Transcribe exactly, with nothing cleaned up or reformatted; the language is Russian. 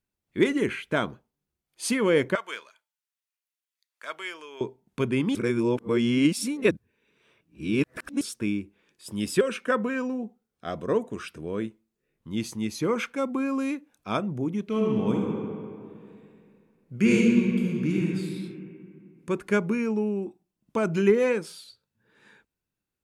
Видишь, там сивая кобыла. Кобылу подыми, и синет, и ты снесешь кобылу, оброк уж твой. Не снесешь кобылы, ан будет он мой. Беленький бес под кобылу подлез,